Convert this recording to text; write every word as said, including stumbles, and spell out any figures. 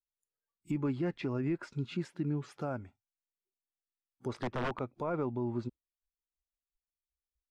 ибо я человек с нечистыми устами». После того, как Павел был вознесен